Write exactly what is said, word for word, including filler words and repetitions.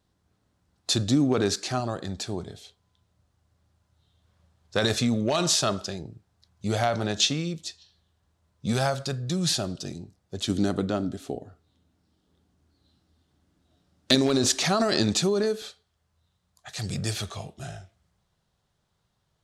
to do what is counterintuitive. That if you want something you haven't achieved, you have to do something that you've never done before. And when it's counterintuitive, that can be difficult, man.